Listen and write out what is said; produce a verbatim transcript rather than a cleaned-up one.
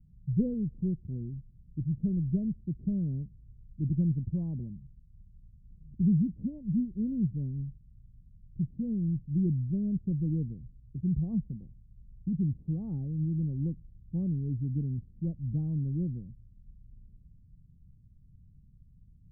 very quickly, if you turn against the current, it becomes a problem. Because you can't do anything to change the advance of the river. It's impossible. You can try, and you're going to look funny as you're getting swept down the river.